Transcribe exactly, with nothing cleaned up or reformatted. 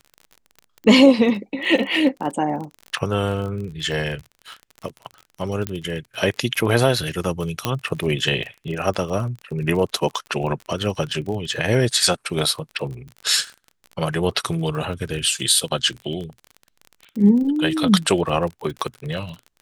네. 맞아요. 저는 이제 아- 아무래도 이제 아이티 쪽 회사에서 이러다 보니까 저도 이제 일하다가 좀 리모트 워크 쪽으로 빠져가지고 이제 해외 지사 쪽에서 좀 아마 리모트 근무를 하게 될 수 있어가지고 그러니까 음, 그쪽으로 알아보고 있거든요.